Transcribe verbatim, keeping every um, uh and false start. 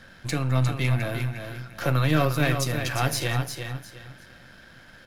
症状的病人可能要在检查前